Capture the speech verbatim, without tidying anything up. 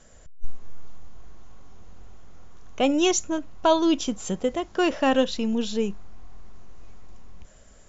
конечно получится ты такой хороший мужик